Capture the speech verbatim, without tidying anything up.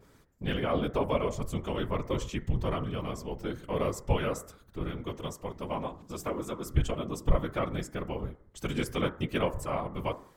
Nielegalny towar o szacunkowej wartości półtora miliona złotych oraz pojazd, którym go transportowano, zostały zabezpieczone do sprawy karnej skarbowej. czterdziestoletni kierowca, obywatel